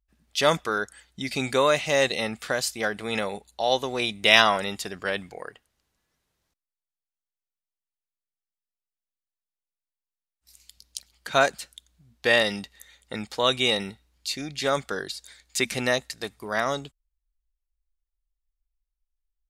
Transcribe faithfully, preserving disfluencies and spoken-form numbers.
jumper, you can go ahead and press the Arduino all the way down into the breadboard. Cut, bend, and plug in two jumpers to connect the ground